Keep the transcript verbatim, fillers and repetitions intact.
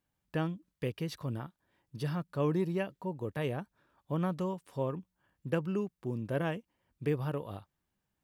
ᱴᱟᱝ ᱯᱮᱠᱮᱡᱽ ᱠᱷᱚᱱᱟᱜ ᱡᱟᱦᱟᱸ ᱠᱟᱹᱣᱰᱤ ᱨᱮᱭᱟᱜ ᱠᱚ ᱜᱚᱴᱟᱭᱟ ᱚᱱᱟ ᱫᱚ ᱯᱷᱚᱨᱢ ᱰᱚᱵᱽᱞᱤᱣ ᱯᱩᱱ ᱫᱟᱨᱟᱭ ᱵᱮᱣᱦᱟᱨᱚᱜᱼᱟ ᱾